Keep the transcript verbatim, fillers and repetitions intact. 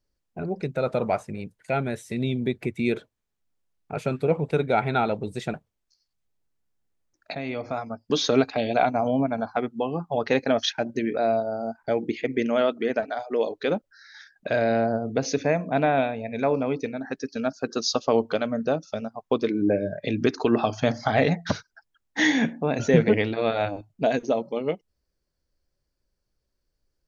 يعني ممكن ثلاث اربع سنين، خمس سنين بالكتير، عشان تروح وترجع هنا على بوزيشن. ايوه فاهمك. بص اقول لك حاجه، لا انا عموما انا حابب بره، هو كده كده ما فيش حد بيبقى او بيحب ان هو يقعد بعيد عن اهله او كده. آه بس فاهم انا يعني لو نويت ان انا حته ان انا في حته السفر والكلام من ده، فانا هاخد ال- البيت كله حرفيا معايا واسافر اللي هو لا عايز اقعد بره.